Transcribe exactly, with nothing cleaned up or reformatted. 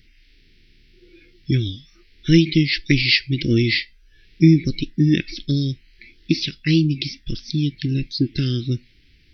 Ja, heute spreche ich mit euch über die U S A. Ist ja einiges passiert die letzten Tage.